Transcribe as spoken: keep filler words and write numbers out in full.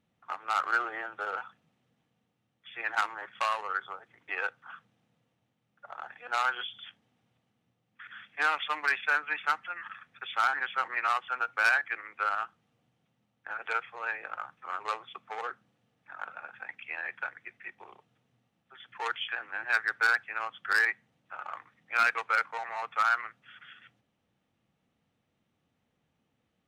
I'm not really into seeing how many followers I can get. Uh, you know, I just, you know, if somebody sends me something to sign or something, you know, I'll send it back, and uh, I definitely, uh, I love the support. Uh, I think, you know, anytime you get people who support you and, and have your back, you know, it's great. Um, you know, I go back home all the time, and